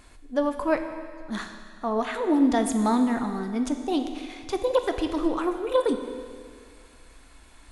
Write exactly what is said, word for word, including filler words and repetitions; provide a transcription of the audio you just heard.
Though of course... Oh, how one does maunder on, and to think, to think of the people who are really